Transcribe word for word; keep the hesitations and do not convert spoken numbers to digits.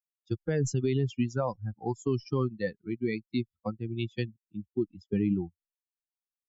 Japan's surveillance results have also shown that radioactive contamination in food is very low.